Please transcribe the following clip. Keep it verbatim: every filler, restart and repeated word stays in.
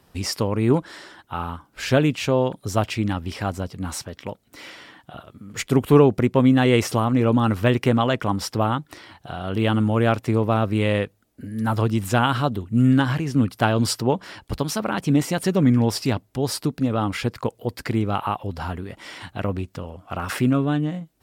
históriu a všeličo začína vychádzať na svetlo. Štruktúrou pripomína jej slávny román Veľké malé klamstvá. Liane Moriartyová vie nadhodiť záhadu, nahryznúť tajomstvo, potom sa vráti mesiace do minulosti a postupne vám všetko odkrýva a odhaľuje. Robí to rafinovane,